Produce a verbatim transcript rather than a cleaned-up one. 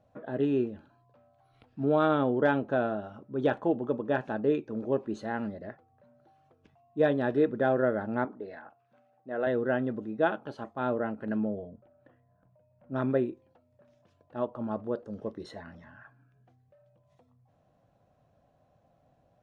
Ari mua orang ke berjaku begah-begah tadi tunggul pisangnya dah. Ya nyagi berdaura rangap dia. Nilai orangnya begiga kesapa orang kenemu. Ngambil tahu kemabut tunggul pisangnya.